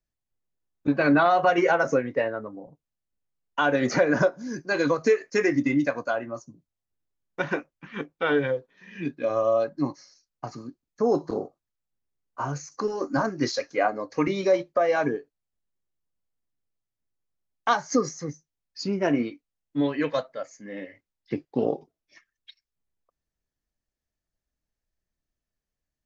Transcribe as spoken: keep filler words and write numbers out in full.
で、なんか縄張り争いみたいなのもあるみたいな、なんかこうテ、テレビで見たことありますもん。はいはい。いやーでも、あと、京都、あそこ、なんでしたっけ、あの、鳥居がいっぱいある。あ、そうそう。椎名も良かったですね。結構。